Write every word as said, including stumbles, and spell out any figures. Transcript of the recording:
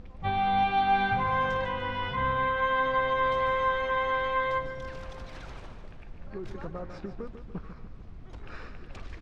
You think I'm not stupid?